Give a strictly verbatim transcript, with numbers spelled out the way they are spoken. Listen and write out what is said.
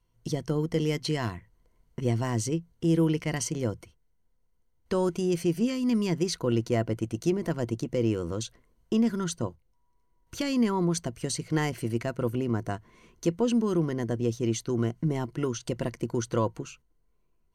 Για το o.gr. Διαβάζει η Ρούλη Καρασιλιώτη. Το ότι η εφηβεία είναι μια δύσκολη και απαιτητική μεταβατική περίοδος είναι γνωστό. Ποια είναι όμως τα πιο συχνά εφηβικά προβλήματα και πώς μπορούμε να τα διαχειριστούμε με απλούς και πρακτικούς τρόπους?